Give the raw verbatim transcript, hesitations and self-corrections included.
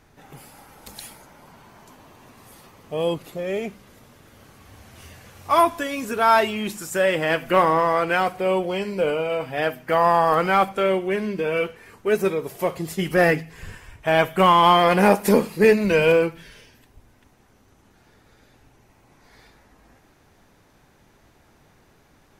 Okay. All things that I used to say have gone out the window, have gone out the window. Where's that other fucking tea bag? Have gone out the window.